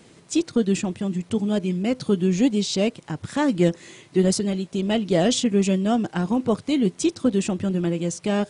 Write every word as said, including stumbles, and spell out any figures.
Titre de champion du tournoi des maîtres de jeu d'échecs à Prague. De nationalité malgache, le jeune homme a remporté le titre de champion de Madagascar